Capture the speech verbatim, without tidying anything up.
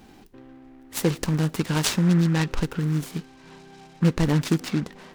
C'est le temps d'intégration minimale préconisé, mais pas d'inquiétude,